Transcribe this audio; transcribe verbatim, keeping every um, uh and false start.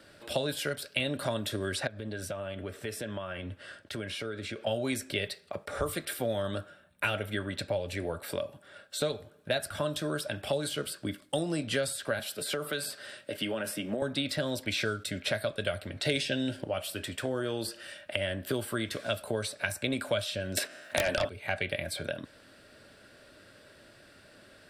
Polystrips and contours have been designed with this in mind to ensure that you always get a perfect form out of your retopology workflow. So that's contours and polystrips. We've only just scratched the surface. If you want to see more details, be sure to check out the documentation, watch the tutorials, and feel free to, of course, ask any questions, and I'll be happy to answer them.